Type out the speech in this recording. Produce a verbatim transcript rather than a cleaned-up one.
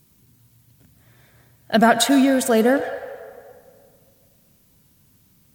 About two years later,